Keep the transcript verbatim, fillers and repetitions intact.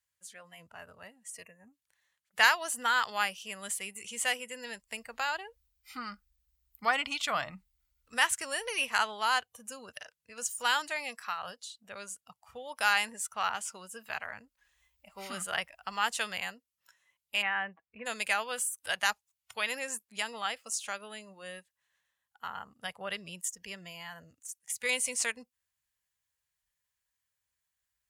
his real name, by the way, a pseudonym. That was not why he enlisted. He, he said he didn't even think about it. Hmm. Why did he join? Masculinity had a lot to do with it. He was floundering in college. There was a cool guy in his class who was a veteran, who hmm. was like a macho man. And, you know, Miguel was, at that point in his young life, was struggling with, um, like, what it means to be a man and experiencing certain